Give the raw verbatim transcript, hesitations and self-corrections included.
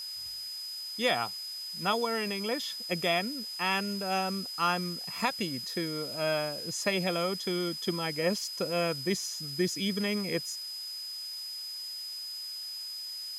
Yeah, now we're in English again, and um, I'm happy to uh, say hello to, to my guest uh, this this evening. It's